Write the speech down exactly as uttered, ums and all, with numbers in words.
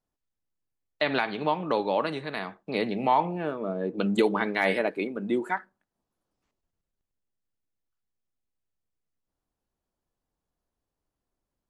Em làm những món đồ gỗ đó như thế nào, nghĩa những món mà mình dùng hàng ngày hay là kiểu như mình điêu khắc?